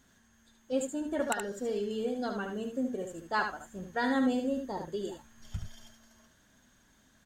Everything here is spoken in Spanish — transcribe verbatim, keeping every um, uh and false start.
Este intervalo se divide normalmente en tres etapas: temprana, media y tardía.